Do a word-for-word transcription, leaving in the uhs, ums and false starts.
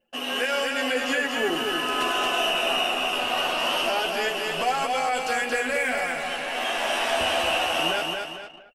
Leo nimejibu ati baba ataendelea